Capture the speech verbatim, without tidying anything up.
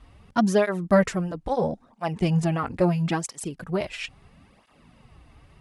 Observe Bertram the Bull when things are not going just as he could wish.